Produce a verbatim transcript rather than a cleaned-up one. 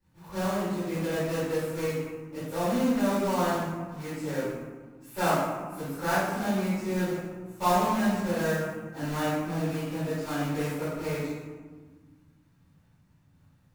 Well, it should be that I did this week. It's only available on YouTube. So, subscribe to my YouTube, follow me on Twitter, and like my Weekend at Tawny Facebook page.